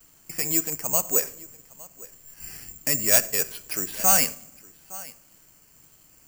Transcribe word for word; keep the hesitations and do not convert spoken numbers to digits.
anything you can come up with. And yet it's through science